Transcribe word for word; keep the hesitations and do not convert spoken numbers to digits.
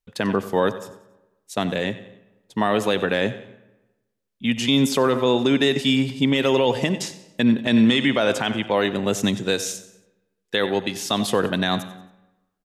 September fourth, Sunday. Tomorrow is Labor Day. Eugene sort of alluded, he he made a little hint, and, and maybe by the time people are even listening to this, there will be some sort of announcement.